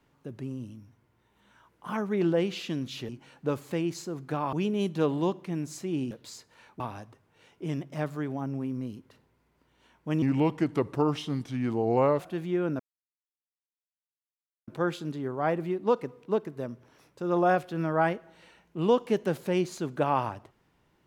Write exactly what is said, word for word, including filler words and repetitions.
the being. Our relationship, the face of God. We need to look and see God in everyone we meet. When you look at the person to the left of you and the person to your right of you, look at, look at them to the left and the right. Look at the face of God.